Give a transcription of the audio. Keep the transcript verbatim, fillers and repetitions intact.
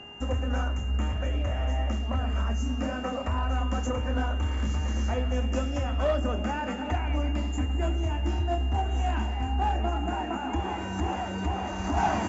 Coba baby mahasinya kalau haram macam kena air mergangnya oh saudara tidak boleh mencudangnya di lemparnya.